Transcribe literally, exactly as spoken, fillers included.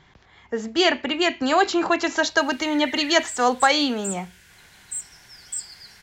Сбер, привет, мне очень хочется, чтобы ты меня приветствовал по имени.